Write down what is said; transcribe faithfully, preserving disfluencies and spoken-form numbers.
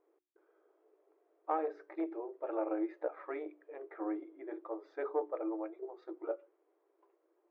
Ha escrito para la revista Free Inquiry y del Consejo para el Humanismo Secular.